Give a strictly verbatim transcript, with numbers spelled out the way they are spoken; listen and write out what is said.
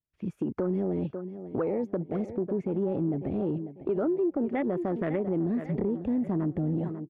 Cecito en L A. Where's the best pupusería in the Bay? ¿Y dónde encontrar la salsa verde más rica en San Antonio?